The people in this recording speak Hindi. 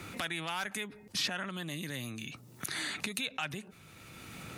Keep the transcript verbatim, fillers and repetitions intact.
परिवार के शरण में नहीं रहेंगी, क्योंकि अधिक